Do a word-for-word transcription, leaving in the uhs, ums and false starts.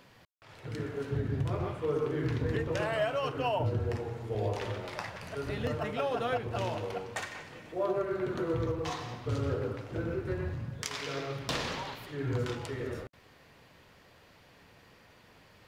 Nej då då! Det ser lite glada ut då.